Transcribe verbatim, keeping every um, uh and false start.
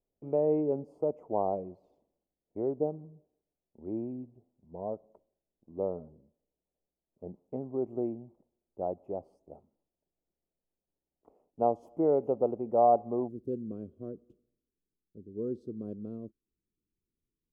may in such wise hear them, read, mark, learn, and inwardly digest them. Now, Spirit of the living God, move within my heart, with the words of my mouth,